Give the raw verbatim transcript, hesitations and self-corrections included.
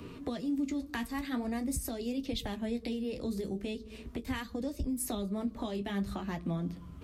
با این وجود قطر همانند سایر کشورهای غیر عضو اوپک به تعهدات این سازمان پایبند خواهد ماند.